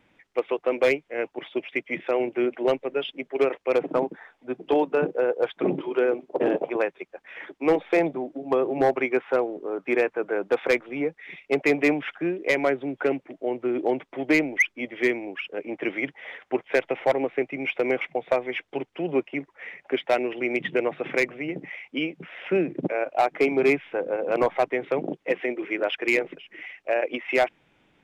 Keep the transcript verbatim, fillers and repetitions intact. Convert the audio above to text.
passou também uh, por substituição de, de lâmpadas e por a reparação de toda uh, a estrutura uh, elétrica. Não sendo uma, uma obrigação uh, direta da, da freguesia, entendemos que é mais um campo onde, onde podemos e devemos uh, intervir, porque de certa forma sentimos também responsáveis por tudo aquilo que está nos limites da nossa freguesia, e se uh, há quem mereça uh, a nossa atenção, é sem dúvida as crianças, uh, e se há